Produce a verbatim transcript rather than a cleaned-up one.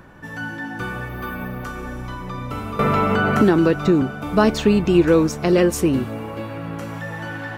Number two, by three D Rose L L C.